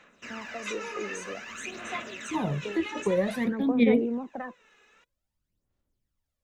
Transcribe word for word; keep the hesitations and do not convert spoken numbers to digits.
No está bien, Silvia. No, esto se puede hacer No también. conseguimos tra-